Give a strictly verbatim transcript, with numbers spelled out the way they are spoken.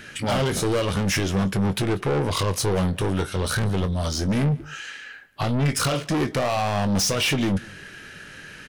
א', תודה לכם שהזמנתם אותי לפה, ואחר צהריים טוב לכם ולמאזינים. אני התחלתי את המסע שלי